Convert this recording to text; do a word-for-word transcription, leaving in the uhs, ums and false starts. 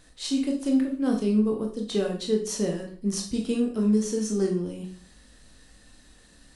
She could think of nothing but what the judge had said in speaking of Missus Linley.